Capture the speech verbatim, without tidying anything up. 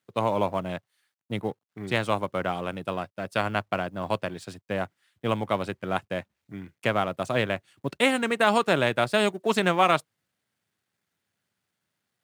tuohon olohuoneen niin kuin mm. siihen sohvapöydän alle niitä laittaa. Että sehän on näppärää, että ne on hotellissa sitten ja niillä on mukava sitten lähteä mm. keväällä taas ajelee. Mutta eihän ne mitään hotelleita, se on joku kusinen varasto.